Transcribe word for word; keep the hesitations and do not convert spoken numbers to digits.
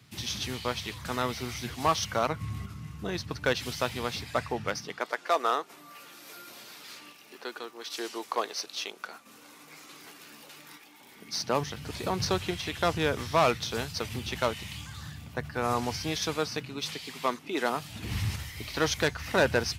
czyścimy właśnie kanały z różnych maszkar. No i spotkaliśmy ostatnio właśnie taką bestię, katakana. I tego właściwie był koniec odcinka. Więc dobrze, tutaj on całkiem ciekawie walczy, całkiem ciekawy, taki, taka mocniejsza wersja jakiegoś takiego wampira. Taki troszkę jak Fredders